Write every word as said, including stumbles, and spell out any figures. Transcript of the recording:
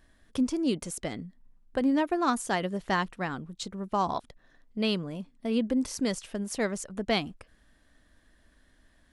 continued to spin, but he never lost sight of the fact round which it revolved, namely, that he had been dismissed from the service of the bank.